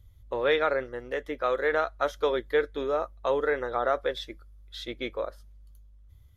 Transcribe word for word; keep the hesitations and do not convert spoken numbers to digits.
Hogeigarren mendetik aurrera asko ikertu da haurren garapen psikikoaz.